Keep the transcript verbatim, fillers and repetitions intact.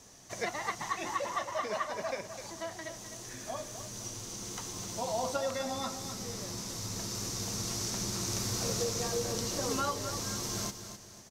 Oh, oh, sa'yo kaya mama. Mau.